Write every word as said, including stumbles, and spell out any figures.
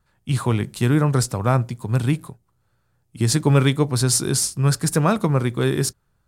híjole, quiero ir a un restaurante y comer rico. Y ese comer rico, pues es, es, no es que esté mal comer rico, es